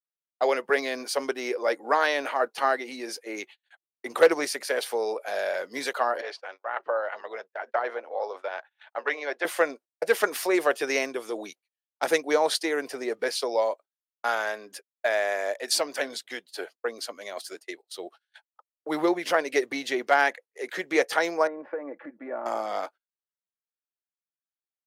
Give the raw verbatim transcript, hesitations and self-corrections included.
I want to bring in somebody like Ryan Hard Target. He is a incredibly successful uh, music artist and rapper, and we're going to d- dive into all of that. I'm bringing you a different, a different flavor to the end of the week. I think we all stare into the abyss a lot, and uh, it's sometimes good to bring something else to the table. So we will be trying to get B J back. It could be a timeline thing. It could be a